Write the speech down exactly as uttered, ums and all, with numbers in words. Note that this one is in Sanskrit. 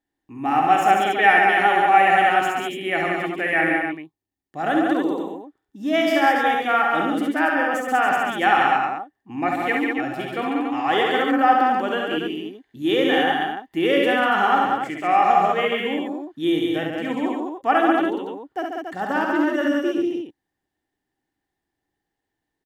मम समीपे अन्यः उपायः नास्ति इति अहं चिन्तयामि, परन्तु एषा एका अनुचिता व्यवस्था अस्ति या मह्यम् अधिकम् आयकरं दातुं वदति, येन ते जनाः रक्षिताः भवेयुः ये दद्युः, परन्तु तत् कदापि न ददति।